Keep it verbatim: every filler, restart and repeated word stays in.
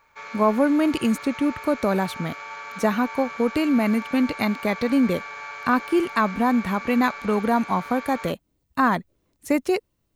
government institute ᱠᱚ ᱛᱚᱞᱟᱥ ᱢᱮ ᱡᱟᱦᱟᱠᱚ ᱦᱳᱴᱮᱞ ᱢᱮᱱᱮᱡᱢᱮᱱᱴ ᱮᱱᱰ ᱠᱮᱴᱮᱨᱤᱝ ᱨᱮ ᱟᱹᱠᱤᱞ ᱟᱵᱷᱨᱟᱱ ᱫᱷᱟᱯ ᱨᱮᱱᱟᱜ ᱯᱨᱳᱜᱨᱟᱢ ᱚᱯᱷᱟᱨ ᱠᱟᱛᱮ ᱟᱨ ᱥᱮᱪᱮᱫ